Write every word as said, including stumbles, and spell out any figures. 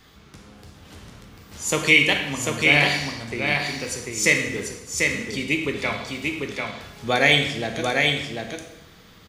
Sau khi tách mặt sau khi ra, tách mặt thì ra, chúng ta sẽ thì xem được xem chi tiết bên trong chi tiết bên trong và đây là các, và đây là các